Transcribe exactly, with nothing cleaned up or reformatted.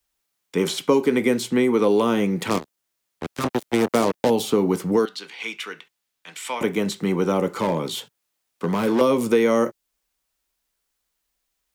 They have spoken against me with a lying tongue, and trampled me about also with words of hatred, and fought against me without a cause. For my love they are